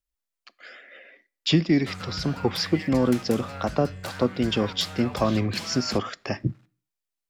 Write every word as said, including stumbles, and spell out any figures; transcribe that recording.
Жил ирэх тусам хөвсгөл нуурыг зорих гадаад дотоодын жуулчдын тоо нэмэгдсэн сурагтай.